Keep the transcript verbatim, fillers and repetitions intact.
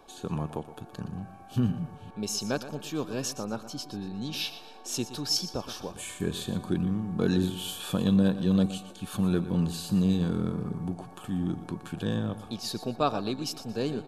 Ça me rapporte pas tellement. Mais si Matt Conture reste un artiste de niche, c'est aussi par choix. Je suis assez inconnu. Bah, les, enfin, il y en a, il y en a qui, qui font de la bande dessinée euh, beaucoup plus populaire. Il se compare à Lewis Trondheim,